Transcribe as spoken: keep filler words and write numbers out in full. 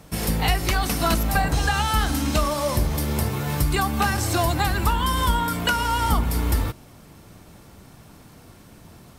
E Dio sto aspettando, ti ho perso nel mondo.